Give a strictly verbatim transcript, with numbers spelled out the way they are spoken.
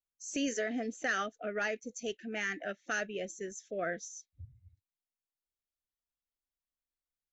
Caesar himself arrived to take command of Fabius's force.